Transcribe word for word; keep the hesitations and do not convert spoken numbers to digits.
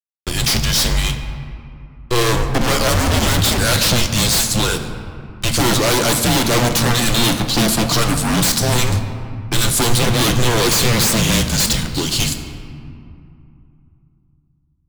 introducing me. Uh, but my honorable mention actually is Flynn, because I, I feel like I would turn it into like a playful kind of ruse thing, and then Flynn's gonna be like, no, I seriously hate this dude, like he's